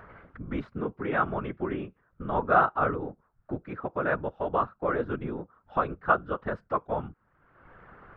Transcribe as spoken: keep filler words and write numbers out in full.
বিষ্ণুপ্ৰিয়া মণিপুৰী নগা আৰু কুকিসকলে বসবাস কৰে যদিও সংখ্যাত যথেষ্ট কম।